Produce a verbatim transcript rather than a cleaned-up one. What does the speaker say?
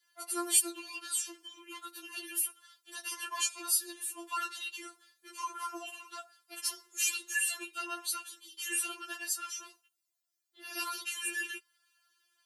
Vatandaşları doğalgaz çok bulur yanıtını veriyorsun. Yine devir başparası veriyorsun, o para gerekiyor. Bir program olduğunda ve çok bu şey iki yüze miktarlar mı sanki iki yüz lira mı ne mesela şu an? Neden iki yüz veriyor?